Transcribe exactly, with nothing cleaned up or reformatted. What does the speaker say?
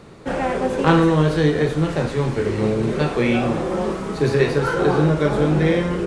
Ah, no, no, es, es una canción, pero nunca fui... Es, es, es una canción de...